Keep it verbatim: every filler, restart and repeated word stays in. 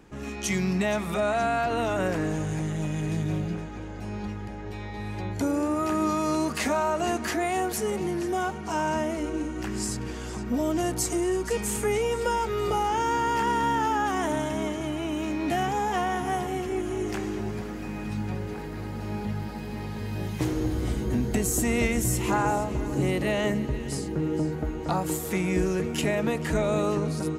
You never learn. Ooh, color crimson in my eyes, wanted to get free my mind. I... And this is how it ends. I feel the chemicals